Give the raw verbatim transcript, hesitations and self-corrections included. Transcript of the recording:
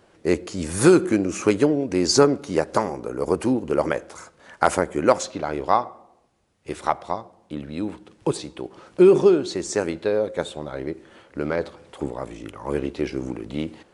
et qui veut que nous soyons des hommes qui attendent le retour de leur maître, afin que lorsqu'il arrivera et frappera, il lui ouvre aussitôt. Heureux ces serviteurs qu'à son arrivée, le maître trouvera vigilant. En vérité, je vous le dis,